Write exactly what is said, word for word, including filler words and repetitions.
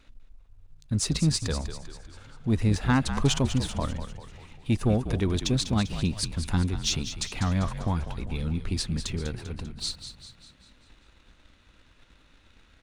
And sitting still, with his hat pushed off his forehead, he thought that it was just like Heat's confounded cheek to carry off quietly the only piece of material evidence.